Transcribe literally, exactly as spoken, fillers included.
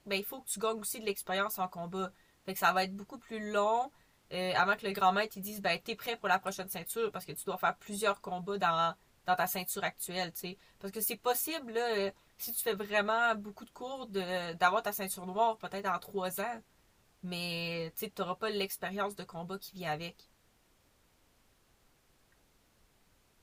ben, il faut que tu gagnes aussi de l'expérience en combat. Fait que ça va être beaucoup plus long euh, avant que le grand maître il dise ben t'es prêt pour la prochaine ceinture parce que tu dois faire plusieurs combats dans, dans ta ceinture actuelle, tu sais. Parce que c'est possible, là, euh, si tu fais vraiment beaucoup de cours, de, d'avoir ta ceinture noire peut-être en trois ans, mais tu n'auras pas l'expérience de combat qui vient avec.